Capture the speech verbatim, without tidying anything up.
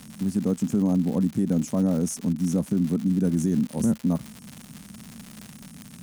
welche deutschen Filme an, wo Oli P. dann schwanger ist und dieser Film wird nie wieder gesehen, aus, ja. nach